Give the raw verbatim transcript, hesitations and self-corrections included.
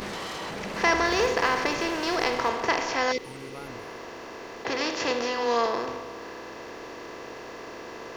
Families are facing new and complex challenges in a rapidly changing world.